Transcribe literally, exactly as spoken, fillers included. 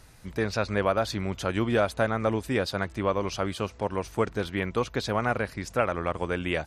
Intensas nevadas y mucha lluvia. Hasta en Andalucía se han activado los avisos por los fuertes vientos que se van a registrar a lo largo del día.